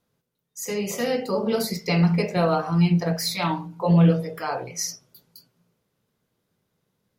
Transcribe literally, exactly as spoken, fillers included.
Se dice de todos los sistemas que trabajan en tracción como los de cables.